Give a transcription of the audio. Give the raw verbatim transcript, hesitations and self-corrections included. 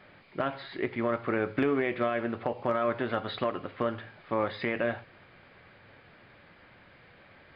That's if you want to put a Blu-ray drive in the popcorn. Now it does have a slot at the front for SATA.